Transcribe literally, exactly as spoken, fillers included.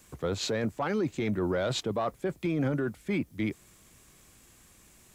surface and finally came to rest about fifteen hundred feet be